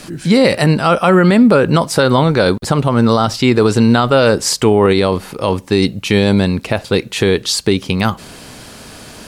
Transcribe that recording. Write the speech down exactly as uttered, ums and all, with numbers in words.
Yeah, and I, I remember not so long ago, sometime in the last year, there was another story of, of the German Catholic Church speaking up.